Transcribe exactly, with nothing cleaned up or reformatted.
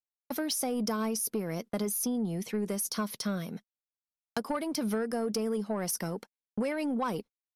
Never say die, spirit that has seen you through this tough time. According to Virgo Daily Horoscope, wearing white